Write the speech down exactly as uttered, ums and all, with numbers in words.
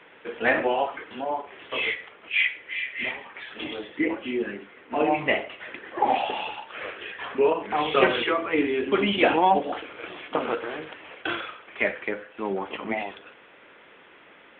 Let walk, mark, mark, my neck. Well, I'll just shut my ears. Put it here. Stop it, right? Kev, Kev, no watch on me.